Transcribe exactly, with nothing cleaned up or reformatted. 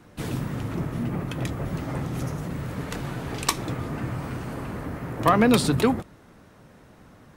Prime Minister Duke